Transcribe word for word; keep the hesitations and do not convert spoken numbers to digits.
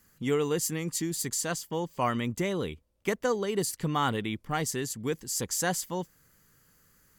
You're listening to Successful Farming Daily. Get the latest commodity prices with Successful